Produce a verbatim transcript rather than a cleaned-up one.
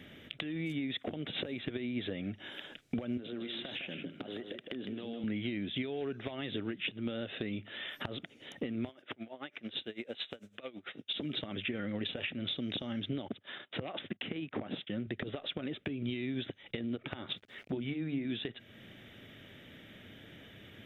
Do you use quantitative easing when there's a recession, as it is normally used? Your advisor, Richard Murphy, has, in my, from what I can see, has said both, sometimes during a recession and sometimes not. So that's the key question, because that's when it's been used in the past. Will you use it